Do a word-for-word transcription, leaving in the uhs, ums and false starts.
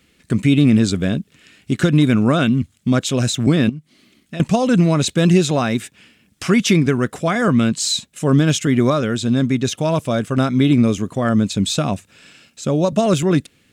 competing in his event. He couldn't even run, much less win. And Paul didn't want to spend his life preaching the requirements for ministry to others and then be disqualified for not meeting those requirements himself. So what Paul is really